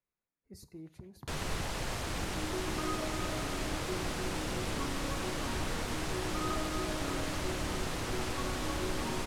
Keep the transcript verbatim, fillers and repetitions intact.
His teachings